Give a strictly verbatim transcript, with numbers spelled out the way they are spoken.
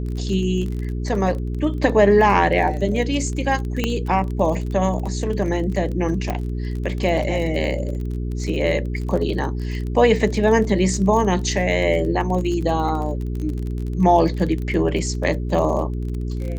chi, insomma, tutta quell'area avveniristica qui a Porto assolutamente non c'è, perché è, sì, è piccolina. Poi effettivamente a Lisbona c'è la movida molto di più rispetto